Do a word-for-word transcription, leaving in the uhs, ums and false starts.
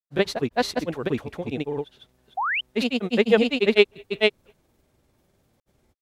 Basically, that's when we're really twenty in the world.